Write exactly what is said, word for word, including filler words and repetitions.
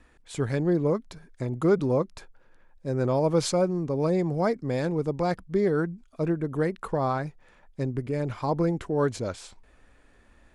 Sir Henry looked, and Good looked, and then all of a sudden the lame white man with a black beard uttered a great cry and began hobbling towards us.